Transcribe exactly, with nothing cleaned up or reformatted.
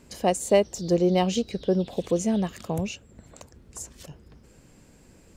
facette de l'énergie que peut nous proposer un archange.